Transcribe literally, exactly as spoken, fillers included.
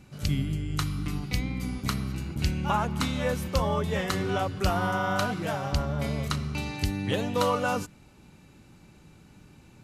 Aquí, aquí estoy en la playa, viendo las